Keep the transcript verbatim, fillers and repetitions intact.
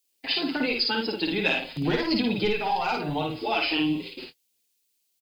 Actually pretty expensive to do that. Rarely do we get it all out in one flush, and